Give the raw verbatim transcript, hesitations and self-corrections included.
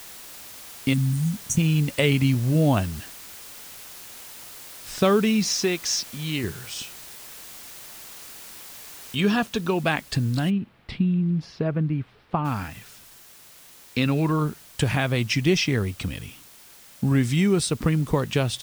in nineteen eighty-one. thirty-six years. You have to go back to nineteen seventy-five in order to have a Judiciary Committee review a Supreme Court justice